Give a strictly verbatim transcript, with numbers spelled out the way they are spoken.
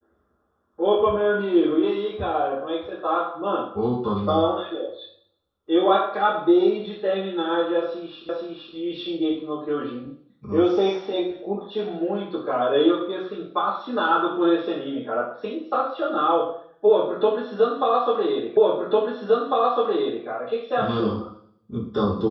Opa, meu amigo, e aí, cara, como é que você tá? Mano, Opa, te mano. falar um negócio. Eu acabei de terminar de assistir, assistir Shingeki no Kyojin. Eu sei que Nossa. você curte muito, cara, e eu fiquei assim, fascinado por esse anime, cara. Sensacional. Pô, eu tô precisando falar sobre ele. Pô, eu tô precisando falar sobre ele, cara. O que que você achou, Mano, mano? então, tô